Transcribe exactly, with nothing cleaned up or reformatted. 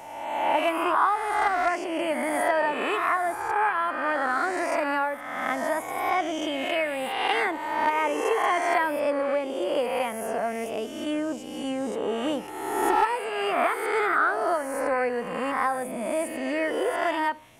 Against the all-star rushing team of Minnesota, Alice tore off more than one hundred ten yards on just seventeen carries, and by adding two touchdowns in the win, he gave fantasy owners a huge, huge week. Surprisingly, that's been an ongoing story with Green Ellis this year. He's putting up